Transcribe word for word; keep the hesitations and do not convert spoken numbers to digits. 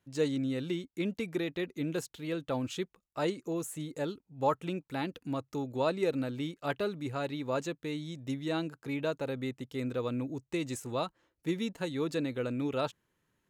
ಜಯಿನಿಯಲ್ಲಿ integrated industrial township IOCL bottling plant ಮತ್ತು ಗ್ವಾಲಿಯರ್ ನಲ್ಲಿ ಅಟಲ್ ಬಿಹಾರಿ ವಾಜಪೇಯಿ ದಿವ್ಯಾಂಗ್ ಕ್ರೀಡಾ ತರಬೇತಿ ಕೇಂದ್ರವನ್ನು ಉತ್ತೇಜಿಸುವ ವಿವಿಧ ಯೋಜನೆಗಳನ್ನು ರಾಷ್ಟ್ರಪತಿ